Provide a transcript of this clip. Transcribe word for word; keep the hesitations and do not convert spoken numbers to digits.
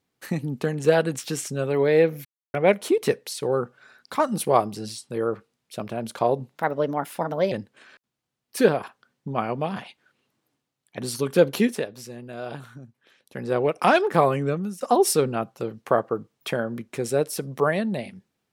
And turns out it's just another way of talking about Q-tips, or cotton swabs, as they are sometimes called. Probably more formally. And, uh, my oh my. I just looked up Q-tips, and uh, turns out what I'm calling them is also not the proper term, because that's a brand name.